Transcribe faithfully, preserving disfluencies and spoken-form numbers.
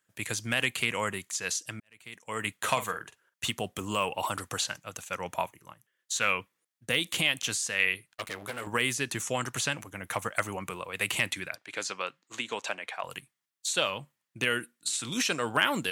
because Medicaid already exists and Medicaid already covered people below one hundred percent of the federal poverty line. So they can't just say, okay, we're going to raise it to four hundred percent. We're going to cover everyone below it. They can't do that because of a legal technicality. So their solution around it